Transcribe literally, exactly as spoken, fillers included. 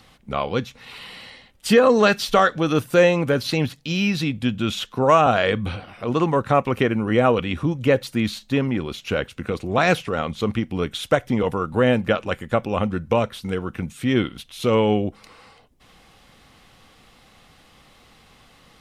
knowledge. Till, let's start with a thing that seems easy to describe, a little more complicated in reality. Who gets these stimulus checks? Because last round, some people expecting over a grand got like a couple of hundred bucks and they were confused. So